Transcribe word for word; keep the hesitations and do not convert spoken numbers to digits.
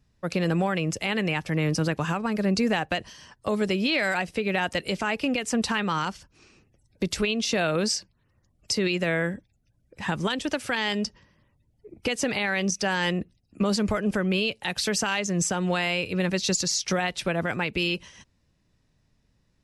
working in the mornings and in the afternoons. I was like, well, how am I going to do that? But over the year, I figured out that if I can get some time off between shows to either have lunch with a friend, get some errands done, most important for me, exercise in some way, even if it's just a stretch, whatever it might be,